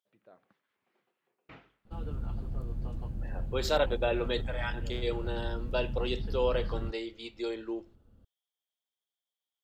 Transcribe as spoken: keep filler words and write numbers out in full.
Poi sarebbe bello mettere anche un, un bel proiettore con dei video in loop